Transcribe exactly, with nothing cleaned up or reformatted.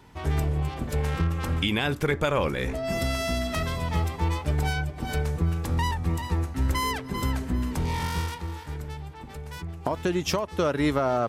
In altre parole. otto e diciotto arriva